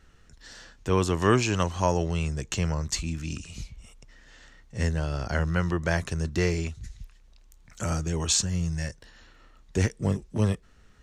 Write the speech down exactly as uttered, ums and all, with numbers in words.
there was a version of Halloween that came on T V. And uh, I remember back in the day, uh, they were saying that they, when when it,